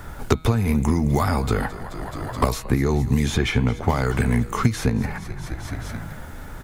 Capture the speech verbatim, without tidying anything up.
The playing grew wilder, whilst the old musician acquired an increasing